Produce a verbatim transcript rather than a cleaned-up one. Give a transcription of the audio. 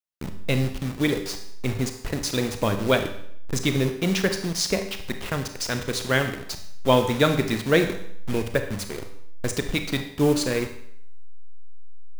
N P Willis, in his Pencillings by the Way, has given an interesting sketch of the Countess and her surroundings, while the younger Disraeli, Lord Beaconsfield, has depicted D'Orsay